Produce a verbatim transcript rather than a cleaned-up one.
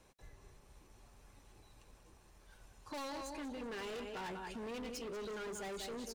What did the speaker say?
Calls can be made by community organisations